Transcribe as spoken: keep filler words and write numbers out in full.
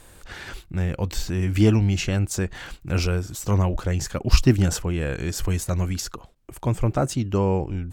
od wielu miesięcy, że strona ukraińska usztywnia swoje, swoje stanowisko. W konfrontacji do